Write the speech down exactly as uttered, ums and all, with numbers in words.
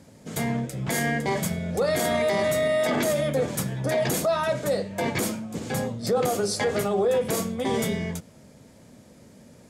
Well, baby, bit by bit, your love is slipping away from me.